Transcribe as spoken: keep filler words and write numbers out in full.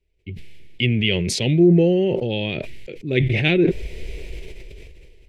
in the ensemble more, or like how did